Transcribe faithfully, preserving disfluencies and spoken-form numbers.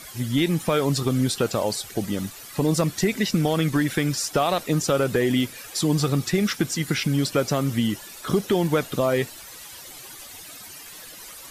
wie jeden Fall unsere Newsletter auszuprobieren. Von unserem täglichen Morning Briefing Startup Insider Daily zu unseren themenspezifischen Newslettern wie Krypto und Web drei,